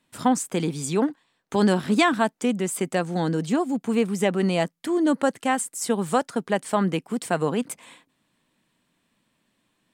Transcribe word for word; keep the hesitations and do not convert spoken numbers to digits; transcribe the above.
France Télévisions. Pour ne rien rater de C'est à vous en audio, vous pouvez vous abonner à tous nos podcasts sur votre plateforme d'écoute favorite.